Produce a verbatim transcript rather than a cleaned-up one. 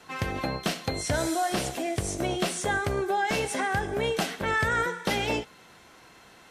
Some boys kiss me, some boys hug me. I think